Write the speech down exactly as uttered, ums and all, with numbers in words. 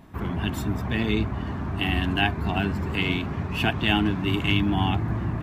from Hudson's Bay, and that caused a shutdown of the A M O C